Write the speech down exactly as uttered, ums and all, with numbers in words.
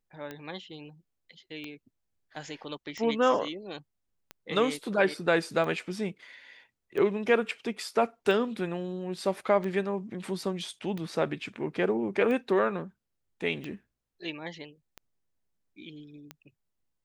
Eu imagino. Achei, assim, quando eu penso em não, medicina... Não é, estudar, que... estudar, estudar, mas tipo assim... Eu não quero, tipo, ter que estudar tanto e não só ficar vivendo em função de estudo, sabe? Tipo, eu quero, eu quero retorno. Entende? Eu imagino. E...